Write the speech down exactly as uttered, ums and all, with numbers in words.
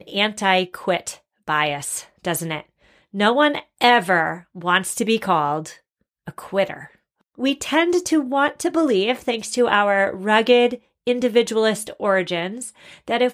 anti-quit bias, doesn't it? No one ever wants to be called a quitter. We tend to want to believe, thanks to our rugged individualist origins, that if